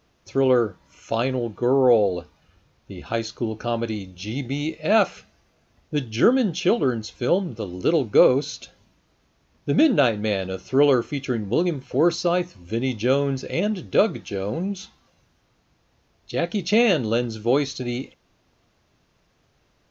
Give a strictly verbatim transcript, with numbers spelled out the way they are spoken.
thriller Final Girl, the high school comedy G B F, the German children's film The Little Ghost, The Midnight Man, a thriller featuring William Forsythe, Vinnie Jones, and Doug Jones. Jackie Chan lends voice to the